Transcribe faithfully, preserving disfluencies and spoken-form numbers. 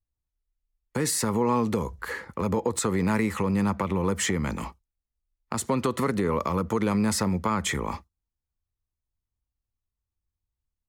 Pes sa volal Doc, lebo otcovi narýchlo nenapadlo lepšie meno. Aspoň to tvrdil, ale podľa mňa sa mu páčilo.